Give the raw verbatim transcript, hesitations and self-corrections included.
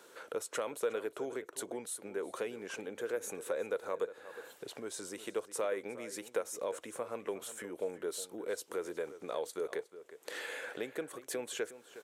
dass Trump seine Rhetorik zugunsten der ukrainischen Interessen verändert habe. Es müsse sich jedoch zeigen, wie sich das auf die Verhandlungsführung des U S-Präsidenten auswirke. Linken-Fraktionschef